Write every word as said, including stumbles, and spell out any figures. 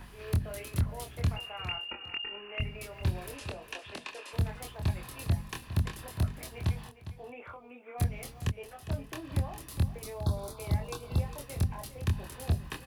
Soy José pasa un nervio muy bonito, pues esto es una cosa parecida. Es como tener un hijo millones que no son tuyos, pero te da alegría porque has hecho tú.